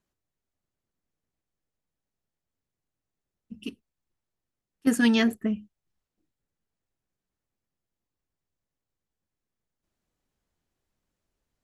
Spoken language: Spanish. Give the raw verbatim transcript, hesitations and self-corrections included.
¿Qué, qué soñaste?